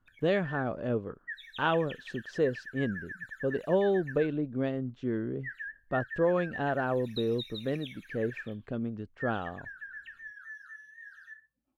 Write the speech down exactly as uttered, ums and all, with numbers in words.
There, however, our success ended, for the Old Bailey grand jury, by throwing out our bill, prevented the case from coming to trial.